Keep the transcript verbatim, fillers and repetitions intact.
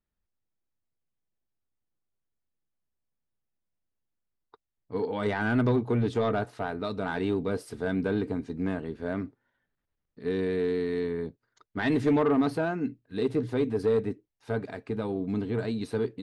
و- يعني انا بقول كل شهر هدفع اللي اقدر عليه وبس، فاهم؟ ده اللي كان في دماغي، فاهم؟ إيه. مع ان في مره مثلا لقيت الفايده زادت فجاه كده ومن غير اي سبب